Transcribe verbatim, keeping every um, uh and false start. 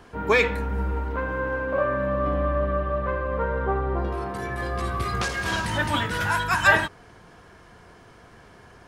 Quick! May bullet! Ah, ah, ah.